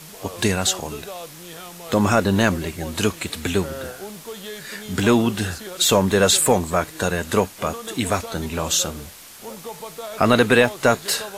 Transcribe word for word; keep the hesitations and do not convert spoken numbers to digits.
åt deras håll. De hade nämligen druckit blod. Blod som deras fångvaktare droppat i vattenglasen. Han hade berättat